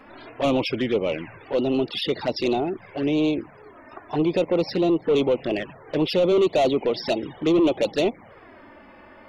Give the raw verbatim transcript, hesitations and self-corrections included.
পরামর্শ দিতে পারেন? প্রধানমন্ত্রী শেখ হাসিনা উনি অঙ্গীকার করেছিলেন পরিবর্তনের এবং সেভাবে উনি কাজও করছেন বিভিন্ন ক্ষেত্রে।